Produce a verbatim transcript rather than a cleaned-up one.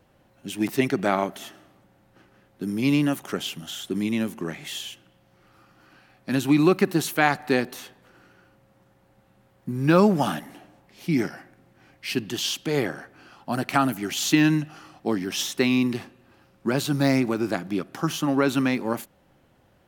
as we think about the meaning of Christmas, the meaning of grace, and as we look at this fact that no one here should despair on account of your sin or your stained resume, whether that be a personal resume or a